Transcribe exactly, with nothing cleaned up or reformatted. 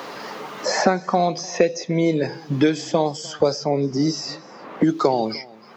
cinquante-sept mille deux cent soixante-dix Uckange